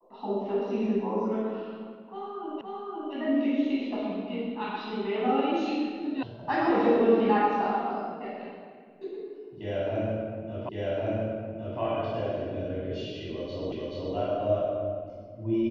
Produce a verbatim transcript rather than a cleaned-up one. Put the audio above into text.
whole film season was, and I, oh, oh, but then you get to see stuff you didn't actually realize. I call it Monday night stuff, but yeah. Yeah, and my yeah, and my partner's definitely been a bit because she loves all she loves all that, but we